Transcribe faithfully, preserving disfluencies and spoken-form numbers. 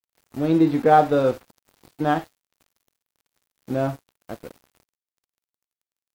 Wayne, did you grab the snack? No? Okay.